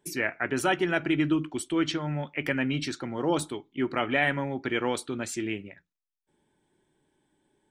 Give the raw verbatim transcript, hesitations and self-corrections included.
обязательно приведут к устойчивому экономическому росту и управляемому приросту населения.